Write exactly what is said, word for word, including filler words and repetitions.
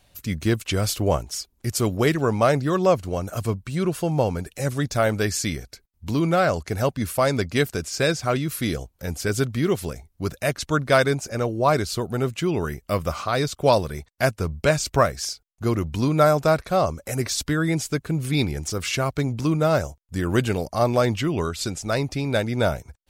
If you give just once, it's a way to remind your loved one of a beautiful moment every time they see it. Blue Nile can help you find the gift that says how you feel and says it beautifully, with expert guidance and a wide assortment of jewelry of the highest quality at the best price. Go to Blue Nile dot com and experience the convenience of shopping Blue Nile, the original online jeweler since nineteen ninety-nine.